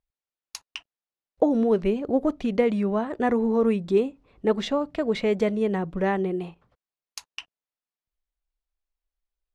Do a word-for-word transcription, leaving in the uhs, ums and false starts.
Ũmũthĩ gũgũtinda riũa na rũhuho rũingĩ na gũcoke gũcenjanie na mbura nene.